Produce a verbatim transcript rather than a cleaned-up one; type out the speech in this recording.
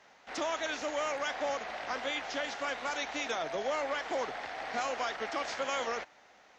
Target is the world record and being chased by Vladikina. The world record held by Kratochvilova.